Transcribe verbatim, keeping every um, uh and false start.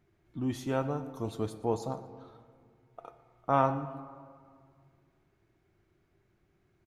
Luisiana con su esposa Ann.